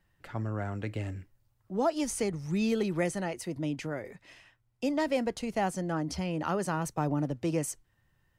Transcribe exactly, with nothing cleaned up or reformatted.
come around again. What you've said really resonates with me, Drew. In November two thousand nineteen, I was asked by one of the biggest